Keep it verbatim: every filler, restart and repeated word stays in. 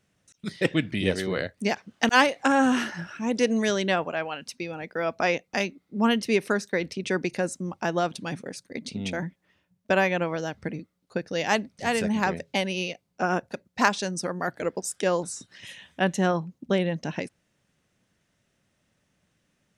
It would be yes, everywhere. Yeah. And I uh, I didn't really know what I wanted to be when I grew up. I, I wanted to be a first grade teacher because I loved my first grade teacher. Mm. But I got over that pretty quickly. I, I didn't have grade. any uh, passions or marketable skills until late into high school.